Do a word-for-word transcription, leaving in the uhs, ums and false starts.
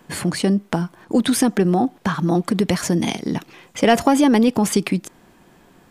ne fonctionne pas, ou tout simplement par manque de personnel. C'est la troisième année consécutive